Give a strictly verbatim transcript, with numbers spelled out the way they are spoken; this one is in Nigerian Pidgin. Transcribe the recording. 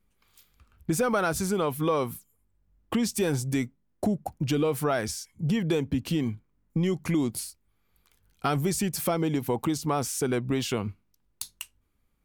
December na season of love. Christians dey cook jollof rice, give dem pikin new clothes, and visit family for Christmas celebration.